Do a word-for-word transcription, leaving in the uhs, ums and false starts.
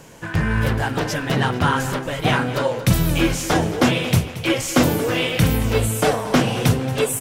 Esta noche me la paso peleando. Eso es, eso es, eso es.